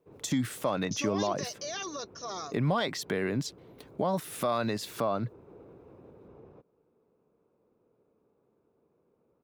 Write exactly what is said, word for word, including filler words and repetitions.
too fun into your life. In my experience, while fun is fun,